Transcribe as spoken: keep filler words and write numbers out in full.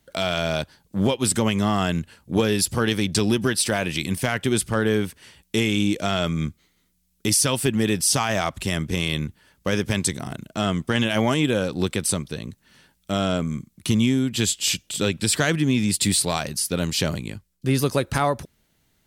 uh, what was going on was part of a deliberate strategy. In fact, it was part of a um, a self-admitted PSYOP campaign by the Pentagon. Um, Brendan, I want you to look at something. Um, can you just sh- like describe to me these two slides that I'm showing you? These look like PowerPoint.